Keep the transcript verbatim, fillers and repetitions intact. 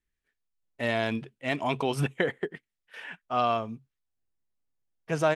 and and uncles there. um, because I